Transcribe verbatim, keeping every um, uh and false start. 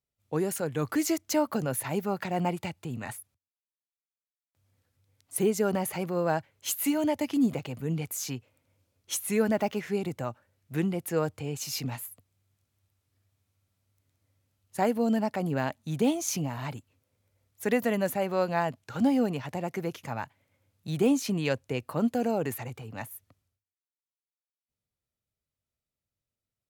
およそろくじゅっちょうこの細胞から成り立っています。正常な細胞は必要な時にだけ分裂し、必要なだけ増えると分裂を停止します。細胞の中には遺伝子があり、それぞれの細胞がどのように働くべきかは遺伝子によってコントロールされています。